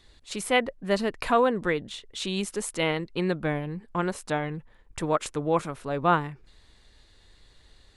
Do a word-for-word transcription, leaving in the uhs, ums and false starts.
She said that at Cowan Bridge she used to stand in the burn on a stone to watch the water flow by.